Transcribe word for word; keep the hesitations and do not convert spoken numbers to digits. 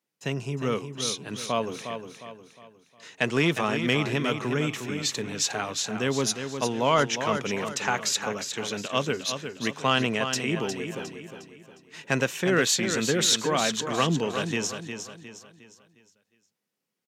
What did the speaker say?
thing he rose and followed him. And Levi made him a great feast in his house, and there was a large company of tax collectors and others reclining at table with him. And the Pharisees and their scribes grumbled at his